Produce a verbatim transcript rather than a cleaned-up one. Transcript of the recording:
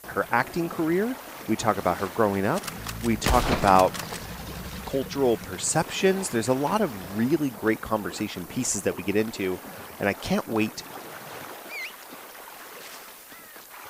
her acting career. We talk about her growing up. We talk about cultural perceptions. There's a lot of really great conversation pieces that we get into, and I can't wait